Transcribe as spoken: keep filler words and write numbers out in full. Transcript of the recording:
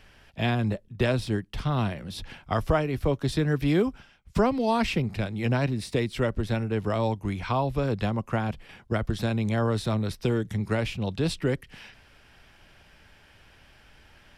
and Desert Times. Our Friday Focus interview from Washington, United States Representative Raul Grijalva, a Democrat representing Arizona's third Congressional District.